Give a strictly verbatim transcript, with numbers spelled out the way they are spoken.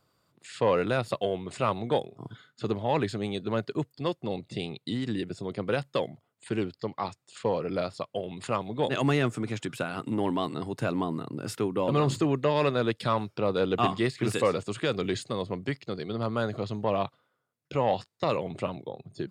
föreläsa om framgång. Ja. Så de har liksom inget, de har inte uppnått någonting i livet som de kan berätta om. Förutom att föreläsa om framgång. Nej, om man jämför med kanske typ så här Norrmannen, Hotellmannen, Stordalen. Ja, men om Stordalen eller Kamprad eller Bill ja, Gates skulle föreläsa, då skulle jag ändå lyssna någon som har byggt någonting. Men de här människorna som bara pratar om framgång. Typ